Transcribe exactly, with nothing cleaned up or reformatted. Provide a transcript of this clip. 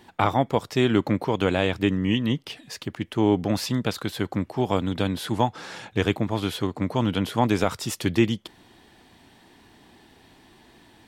a remporté le concours de l'A R D de Munich, ce qui est plutôt bon signe parce que ce concours nous donne souvent, les récompenses de ce concours nous donnent souvent des artistes délicats.